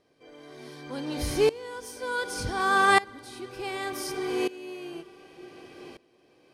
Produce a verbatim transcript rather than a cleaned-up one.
When you feel so tired but you can't sleep,